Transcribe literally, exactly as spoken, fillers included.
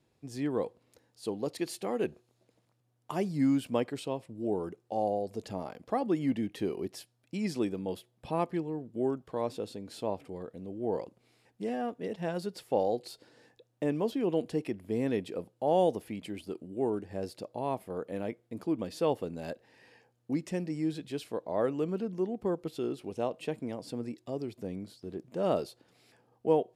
zero. So let's get started. I use Microsoft Word all the time. Probably you do too. It's easily the most popular word processing software in the world. Yeah, it has its faults, and most people don't take advantage of all the features that Word has to offer, and I include myself in that. We tend to use it just for our limited little purposes without checking out some of the other things that it does. Well,